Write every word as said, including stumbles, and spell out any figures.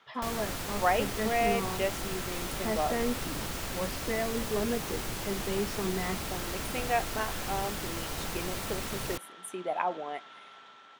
Palette of Bright red traditional just using Timbuk. Hessianki was fairly limited and based on national. Mixing up my um bleach, getting it to the consistency that I want.